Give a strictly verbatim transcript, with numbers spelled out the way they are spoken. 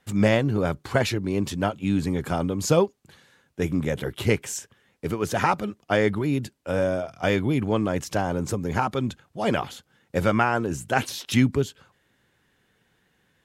men who have pressured me into not using a condom so they can get their kicks. If it was to happen, I agreed, uh, I agreed one night stand and something happened, why not? If a man is that stupid,